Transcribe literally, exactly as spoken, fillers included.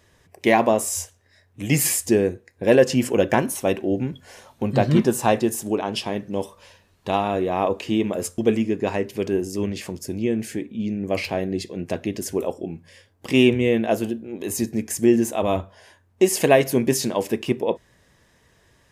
Gerbers Liste relativ oder ganz weit oben. Und da mhm. geht es halt jetzt wohl anscheinend noch da, ja, okay, als Oberliga-Gehalt würde so nicht funktionieren für ihn wahrscheinlich. Und da geht es wohl auch um Prämien. Also ist jetzt nichts Wildes, aber ist vielleicht so ein bisschen auf der Kippe, ob